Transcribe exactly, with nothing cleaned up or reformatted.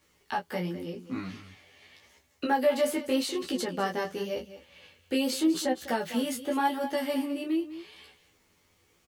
آپ کریں گے. مگر جیسے پیشنٹ کی جب بات آتی ہے، پیشنٹ شبد کا بھی استعمال ہوتا ہے ہندی میں.